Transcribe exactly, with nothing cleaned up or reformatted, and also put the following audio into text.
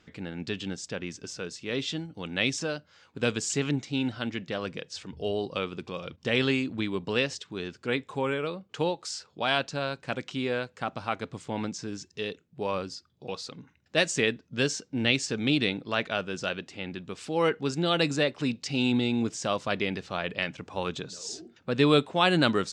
American Indigenous Studies Association, or NASA, with over seventeen hundred delegates from all over the globe. Daily, we were blessed with great kōrero, talks, waiata, karakia, kapahaka performances. It was awesome. That said, this NASA meeting, like others I've attended before it, was not exactly teeming with self-identified anthropologists. No. But there were quite a number of